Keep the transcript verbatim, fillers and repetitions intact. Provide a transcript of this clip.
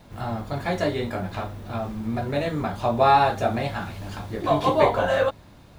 คนไข้ใจเย็นก่อนนะครับมันไม่ได้หมายความว่าจะไม่หายนะครับอย่าเพิ่งคิดไปก่อน